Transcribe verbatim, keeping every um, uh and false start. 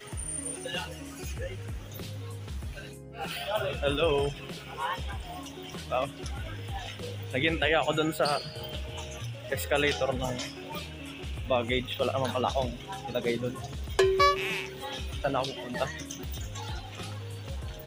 Hello. Oh. Naghintay ako dun sa escalator ng baggage. Wala naman pala akong ilagay dun. Saan ako pupunta?